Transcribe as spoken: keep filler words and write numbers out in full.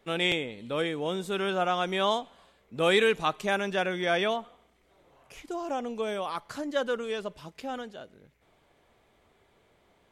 너희 너희 원수를 사랑하며 너희를 박해하는 자를 위하여 기도하라는 거예요. 악한 자들을 위해서 박해하는 자들.